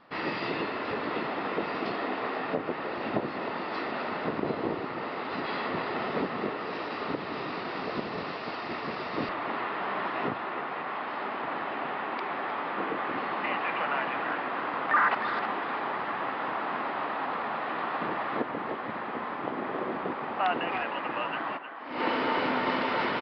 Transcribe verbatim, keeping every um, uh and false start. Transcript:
Negative on the buzzer.